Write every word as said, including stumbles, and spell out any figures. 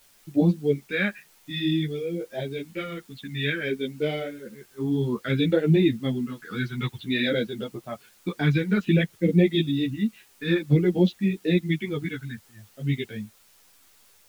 Boss बोलते हैं कि मतलब एजेंडा कुछ नहीं है, एजेंडा वो एजेंडा नहीं, मैं बोल रहा हूँ कि एजेंडा कुछ नहीं है यार, एजेंडा तो था। तो एजेंडा सिलेक्ट करने के लिए ही ए, बोले बॉस की एक मीटिंग अभी रख लेते हैं अभी के टाइम।